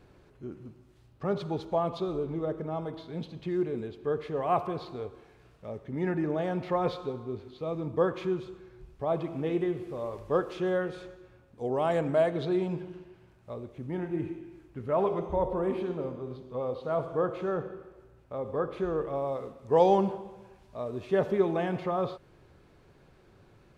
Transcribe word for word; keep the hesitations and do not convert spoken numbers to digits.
The, the principal sponsor of the New Economics Institute and its Berkshire office, the uh, Community Land Trust of the Southern Berkshires, Project Native, uh, Berkshires, Orion Magazine, uh, the Community Development Corporation of uh, South Berkshire, uh, Berkshire uh, Grown, uh, the Sheffield Land Trust.